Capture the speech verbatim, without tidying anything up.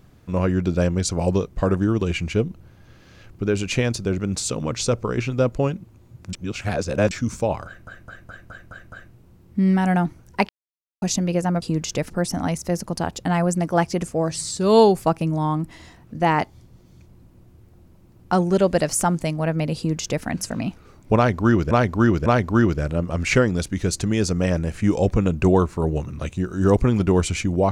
don't know how your dynamics have all but part of your relationship, but there's a chance that there's been so much separation at that point, you'll has it too far. Mm, I don't know. I can't question because I'm a huge different person that likes physical touch, and I was neglected for so fucking long that a little bit of something would have made a huge difference for me. When I agree with it, I agree with it, I agree with that. I'm, I'm sharing this because to me as a man, if you open a door for a woman, like you're, you're opening the door so she walks